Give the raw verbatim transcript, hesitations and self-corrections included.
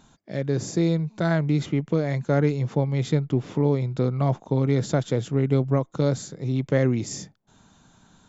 At the same time, these people encourage information to flow into North Korea such as radio broadcasts he parries